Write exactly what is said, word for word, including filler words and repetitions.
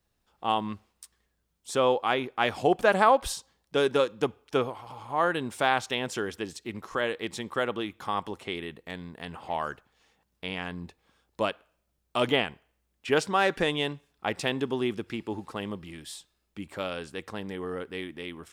Um, so I, I hope that helps. The, the the the hard and fast answer is that it's incredi- it's incredibly complicated and, and hard. And but again, just my opinion, I tend to believe the people who claim abuse because they claim they were they they